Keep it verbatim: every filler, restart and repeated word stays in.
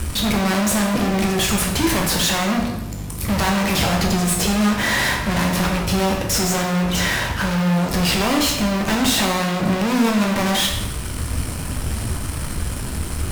gemeinsam eben diese Stufe tiefer zu schauen. Und da mag ich heute dieses Thema und einfach mit dir zusammen ähm, durchleuchten, anschauen, wie man da